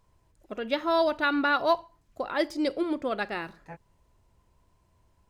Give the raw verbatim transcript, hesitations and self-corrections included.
oto jahowo Tamba o ko altine ummuto Dakar